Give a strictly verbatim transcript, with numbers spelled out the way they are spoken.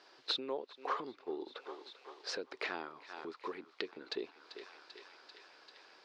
"It's not crumpled," said the cow with great dignity.